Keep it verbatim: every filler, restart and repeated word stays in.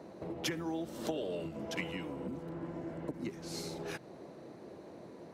General form to you? Yes.